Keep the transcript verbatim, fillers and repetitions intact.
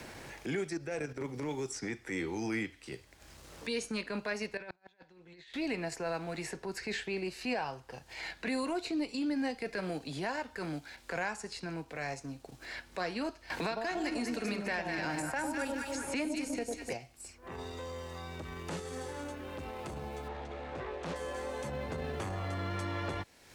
Люди дарят друг другу цветы, улыбки. Песня композитора Дурглишвили на слова Мориса Поцхишвили «Фиалка» приурочена именно к этому яркому, красочному празднику. Поет вокально-инструментальный ансамбль «семьдесят пять».